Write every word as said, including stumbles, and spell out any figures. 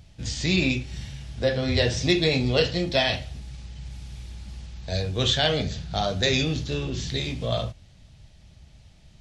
See that we are sleeping, wasting time. And Goswamis, uh, they used to sleep uh,